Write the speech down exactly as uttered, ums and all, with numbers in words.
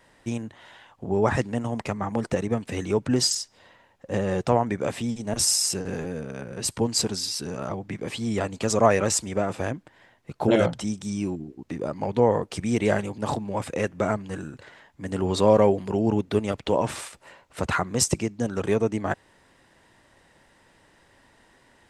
وواحد منهم كان معمول تقريبا في هليوبلس. آه، طبعا بيبقى فيه ناس سبونسرز، او بيبقى فيه يعني كذا راعي رسمي بقى، فاهم؟ الكولا اه. بتيجي وبيبقى موضوع كبير يعني، وبناخد موافقات بقى من ال... من الوزارة ومرور، والدنيا بتقف. فتحمست جدا للرياضة دي.